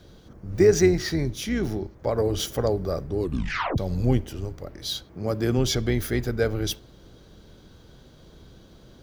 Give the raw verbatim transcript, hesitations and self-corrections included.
Desincentivo para os fraudadores. São muitos no país. Uma denúncia bem feita deve responder